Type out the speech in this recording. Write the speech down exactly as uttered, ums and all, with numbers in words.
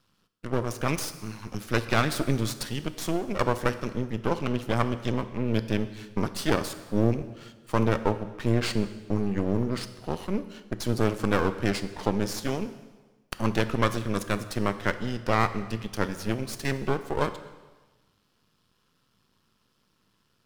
über was ganz, vielleicht gar nicht so industriebezogen, aber vielleicht dann irgendwie doch, nämlich wir haben mit jemandem, mit dem Matthias Ohm von der Europäischen Union gesprochen, beziehungsweise von der Europäischen Kommission, und der kümmert sich um das ganze Thema K I, Daten, Digitalisierungsthemen dort vor Ort.